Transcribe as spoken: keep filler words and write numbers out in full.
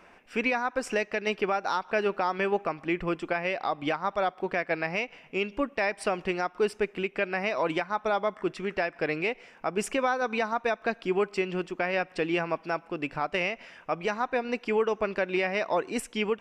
फिर यहाँ पे सिलेक्ट करने के बाद आपका जो काम है वो कंप्लीट हो चुका है। अब यहाँ पर आपको क्या करना है, इनपुट टाइप समथिंग, आपको इस पर क्लिक करना है और यहाँ पर अब आप कुछ भी टाइप करेंगे। अब इसके बाद अब यहाँ पे आपका कीबोर्ड चेंज हो चुका है। अब चलिए हम अपना आपको दिखाते हैं। अब यहाँ पे हमने कीबोर्ड ओपन कर लिया है और इस कीबोर्ड